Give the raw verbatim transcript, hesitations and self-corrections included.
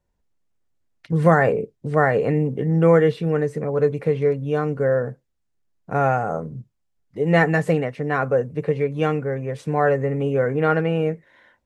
Right, right. And nor does she want to seem like what is because you're younger. Um, not not saying that you're not, but because you're younger, you're smarter than me, or you know what I mean?